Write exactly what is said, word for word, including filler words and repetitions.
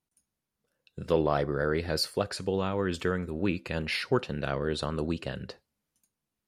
The library has flexible hours during the week and shortened hours on the weekend.